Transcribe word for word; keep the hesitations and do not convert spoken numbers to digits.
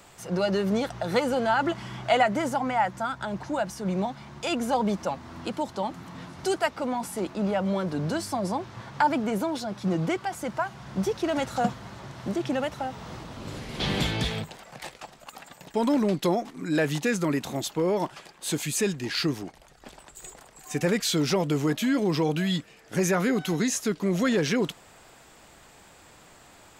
doit devenir raisonnable. Elle a désormais atteint un coût absolument exorbitant. Et pourtant, tout a commencé il y a moins de deux cents ans avec des engins qui ne dépassaient pas dix kilomètres heure. dix kilomètres heure. Pendant longtemps, la vitesse dans les transports, ce fut celle des chevaux. C'est avec ce genre de voiture, aujourd'hui réservée aux touristes, qu'on voyageait au